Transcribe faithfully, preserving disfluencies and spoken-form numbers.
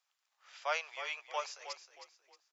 Fine viewing pause.